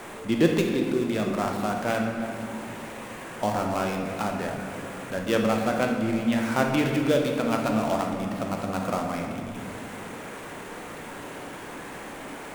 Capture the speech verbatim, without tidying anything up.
Di detik itu dia merasakan orang lain ada, dan dia merasakan dirinya hadir juga di tengah-tengah orang ini, di tengah-tengah keramaian ini.